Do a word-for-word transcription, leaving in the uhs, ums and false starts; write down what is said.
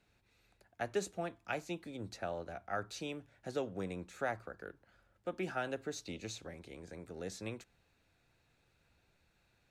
At this point, I think we can tell that our team has a winning track record, but behind the prestigious rankings and glistening